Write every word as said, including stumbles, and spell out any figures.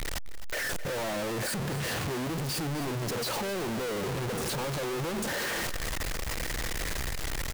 와, 이렇게 질문은 진짜 처음인데, 정확하게는